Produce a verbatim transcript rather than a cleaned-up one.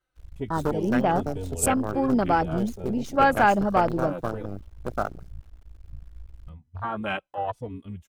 ಆದ್ದರಿಂದ ಸಂಪೂರ್ಣವಾಗಿ ವಿಶ್ವಾಸಾರ್ಹವಾದುದು.